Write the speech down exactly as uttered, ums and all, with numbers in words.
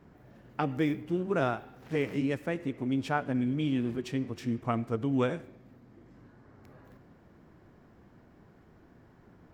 avventura che in effetti è cominciata nel millenovecentocinquantadue